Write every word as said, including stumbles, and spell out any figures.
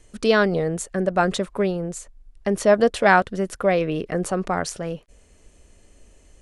the onions and a bunch of greens, and serve the trout with its gravy and some parsley.